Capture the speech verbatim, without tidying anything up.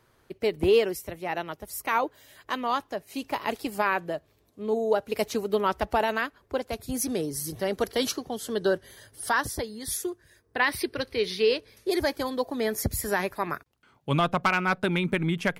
perder ou extraviar a nota fiscal, a nota fica arquivada no aplicativo do Nota Paraná por até quinze meses. Então é importante que o consumidor faça isso para se proteger e ele vai ter um documento se precisar reclamar. O Nota Paraná também permite a criação